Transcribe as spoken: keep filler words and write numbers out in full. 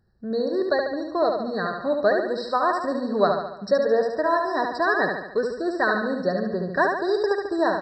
मेरी पत्नी को अपनी आंखों पर विश्वास नहीं हुआ जब रेस्तरां ने अचानक उसके सामने जन्मदिन का केक रख दिया।